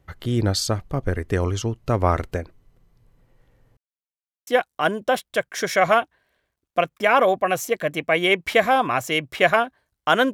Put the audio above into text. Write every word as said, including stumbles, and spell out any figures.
Kiinassa paperiteollisuutta varten. अन्तश्चक्षुषः प्रत्यारोपणस्य कतिपयेभ्यः मासेभ्यः अनन्तरं